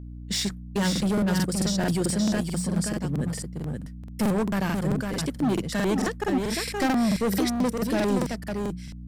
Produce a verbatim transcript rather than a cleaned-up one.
Și eu mi-am spus așa, eu sunt gata, eu sunt gata acum să te văd. Te rog, arată-mi. Știi cum e? Exact, cam povestește care